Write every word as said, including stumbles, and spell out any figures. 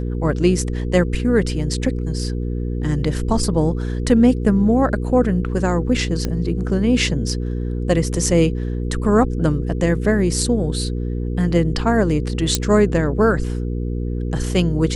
or at least their purity and strictness, and, if possible, to make them more accordant with our wishes and inclinations, that is to say, to corrupt them at their very source, and entirely to destroy their worth, a thing which